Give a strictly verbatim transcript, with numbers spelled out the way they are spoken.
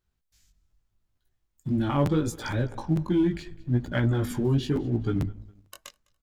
Die Narbe ist halbkugelig mit einer Furche oben.